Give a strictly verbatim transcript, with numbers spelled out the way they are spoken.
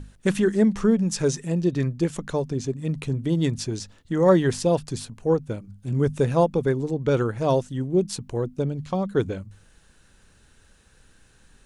If your imprudence has ended in difficulties and inconveniences, you are yourself to support them, and with the help of a little better health you would support them and conquer them.